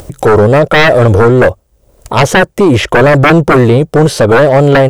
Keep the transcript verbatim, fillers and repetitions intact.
Corona काळ अणभवल्लो. आसात तीं इश्कोलां बंद पडलीं, पूण सगळें ऑनलायन.